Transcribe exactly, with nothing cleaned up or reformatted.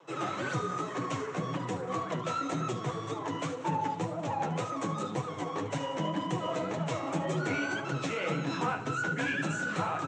D J Hans Beats Hot.